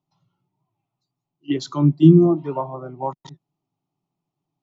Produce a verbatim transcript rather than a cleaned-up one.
Y es continuo debajo del borde.